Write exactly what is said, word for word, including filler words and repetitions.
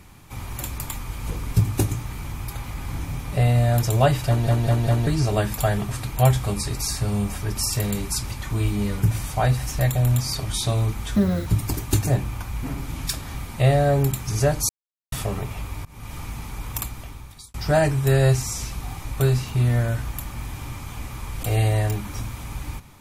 And the lifetime and, and, and is the lifetime of the particles itself. Let's say it's between five seconds or so to mm. ten. And that's for me. Just drag this, put it here, and